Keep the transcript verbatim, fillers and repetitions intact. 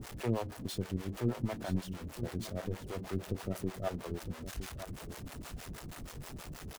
Grok is a digital mechanism that is added to a cryptographic algorithm.